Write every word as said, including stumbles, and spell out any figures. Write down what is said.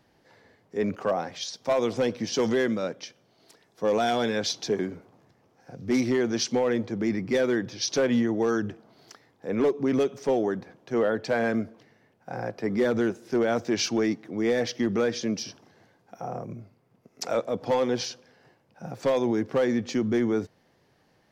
in Christ. Father, thank you so very much for allowing us to be here this morning, to be together, to study your word. And look, we look forward to our time uh, together throughout this week. We ask your blessings um, upon us. Uh, Father, we pray that you'll be with